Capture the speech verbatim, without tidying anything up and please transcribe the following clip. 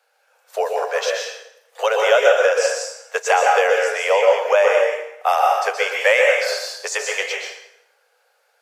for permission. One of the other myths that's out there is the only way uh, to be famous is if you get your